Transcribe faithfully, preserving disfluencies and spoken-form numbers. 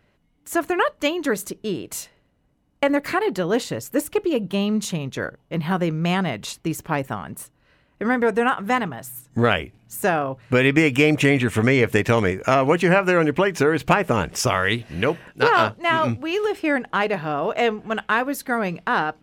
So if they're not dangerous to eat, and they're kind of delicious, this could be a game changer in how they manage these pythons. And remember, they're not venomous. Right. So, but it'd be a game changer for me if they told me, uh, what you have there on your plate, sir, is python. Sorry. Nope. Well, uh-uh. now, Mm-mm. we live here in Idaho, and when I was growing up,